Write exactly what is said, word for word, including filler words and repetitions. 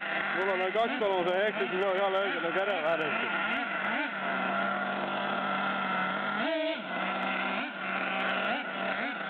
mul on kaksaluse ehk siis minu hea löögi on kere vääritud.